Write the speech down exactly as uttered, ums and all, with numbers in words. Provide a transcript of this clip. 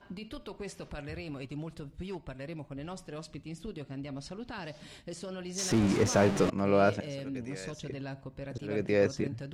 Di tutto questo parleremo e di molto più parleremo con i nostri ospiti in studio che andiamo a salutare. Sono Lisena Sì, esatto, non lo hace, eh, socio sì. della cooperativa dire, sì. trentadue